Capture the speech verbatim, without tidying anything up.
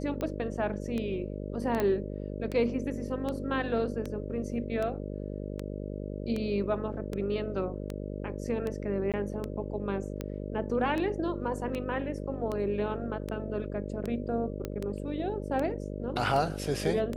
pues pensar si, o sea, el, lo que dijiste, si somos malos desde un principio y vamos reprimiendo acciones que deberían ser un poco más naturales, ¿no? Más animales, como el león matando el cachorrito porque no es suyo, ¿sabes? ¿No? Ajá, sí, sí. El león